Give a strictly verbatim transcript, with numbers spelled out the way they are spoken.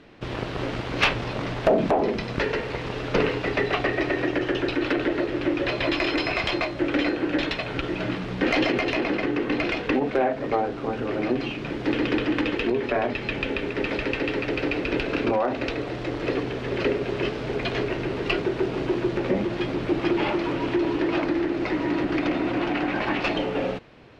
Move back about a quarter of an inch. Move back. More. Okay.